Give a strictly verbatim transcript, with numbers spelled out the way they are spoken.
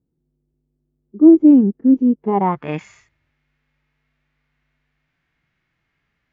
午前くじからです。